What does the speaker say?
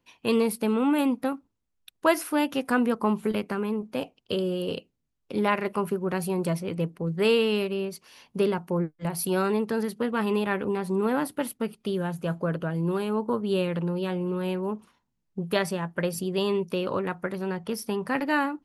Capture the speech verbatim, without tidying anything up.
En este momento, pues fue que cambió completamente eh, la reconfiguración ya sea de poderes, de la población, entonces pues va a generar unas nuevas perspectivas de acuerdo al nuevo gobierno y al nuevo, ya sea presidente o la persona que esté encargada.